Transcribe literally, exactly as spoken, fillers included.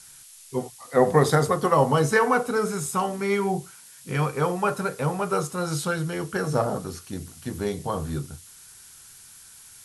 É o processo natural, mas é uma transição meio. É, é uma, tra- é uma das transições meio pesadas que, que vem com a vida.